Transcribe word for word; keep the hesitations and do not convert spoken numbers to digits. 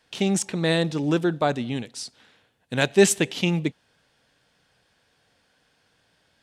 king's command delivered by the eunuchs. And at this, the king became